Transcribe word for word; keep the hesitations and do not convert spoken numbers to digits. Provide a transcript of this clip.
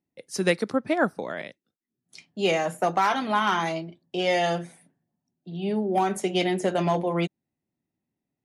so they could prepare for it. Yeah. So bottom line, if you want to get into the mobile retail